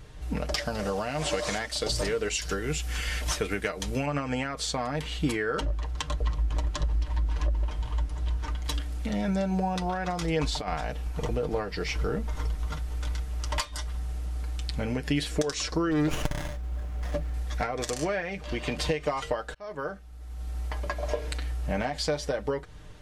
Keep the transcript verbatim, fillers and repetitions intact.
I'm going to turn it around so I can access the other screws, because we've got one on the outside here, and then one right on the inside, a little bit larger screw. And with these four screws out of the way, we can take off our cover and access that broken